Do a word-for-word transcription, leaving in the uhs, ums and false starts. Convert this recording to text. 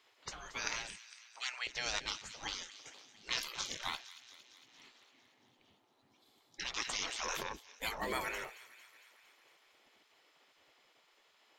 to revive when we do the next round. Next round. Yeah, we're moving on.